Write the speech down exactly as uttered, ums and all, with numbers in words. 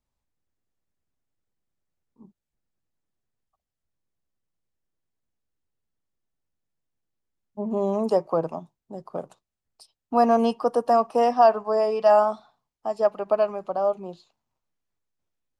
Ujú, de acuerdo, de acuerdo. Bueno, Nico, te tengo que dejar, voy a ir a allá a prepararme para dormir.